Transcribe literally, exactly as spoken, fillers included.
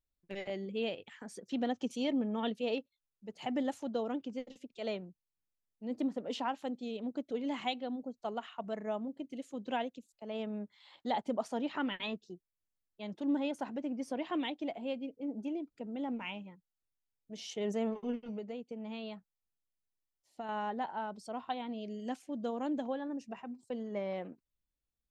اللي هي حس... في بنات كتير من النوع اللي فيها ايه، بتحب اللف والدوران كتير في الكلام، ان انت ما تبقيش عارفه انت ممكن تقولي لها حاجه ممكن تطلعها بره، ممكن تلف وتدور عليكي في كلام، لا تبقى صريحه معاكي. يعني طول ما هي صاحبتك دي صريحه معاكي، لا هي دي دي اللي مكمله معاها، مش زي ما بيقولوا بدايه النهايه. فلا بصراحه يعني اللف والدوران ده هو اللي انا مش بحبه في ال-